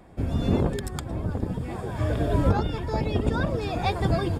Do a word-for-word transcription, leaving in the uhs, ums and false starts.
Которые черные, это